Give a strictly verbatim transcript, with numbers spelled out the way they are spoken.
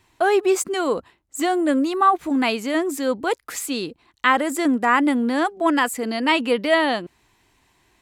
ओइ बिस्नु, जों नोंनि मावफुंनायजों जोबोद खुसि आरो जों दा नोंनो ब'नास होनो नागिरदों।